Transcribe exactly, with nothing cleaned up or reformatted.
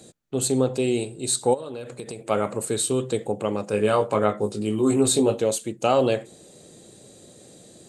Não se mantém escola, né? Porque tem que pagar professor, tem que comprar material, pagar a conta de luz, não se mantém hospital, né?